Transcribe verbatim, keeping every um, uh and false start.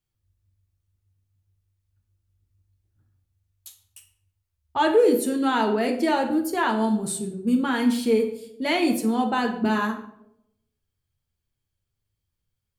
Ọdún Ìtúnu àwẹ̀ jẹ́ ọdún tí àwọn Mùsùlùmí máa ń ṣe lẹ́yìn tí wọ́n bá gba